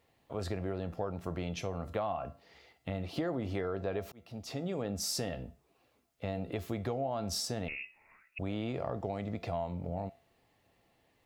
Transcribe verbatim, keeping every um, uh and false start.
was going to be really important for being children of God. And here we hear that if we continue in sin, and if we go on sinning, we are going to become more